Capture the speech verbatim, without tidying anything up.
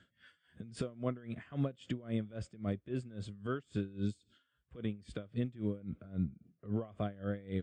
And so I'm wondering, how much do I invest in my business versus putting stuff into an, an, a Roth I R A